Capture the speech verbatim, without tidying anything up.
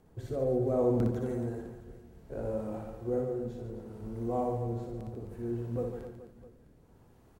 so overwhelmed between uh, reverence and love and some confusion, but